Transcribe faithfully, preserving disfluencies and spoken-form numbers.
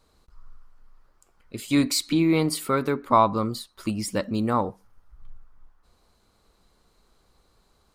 If you experience further problems, please let me know.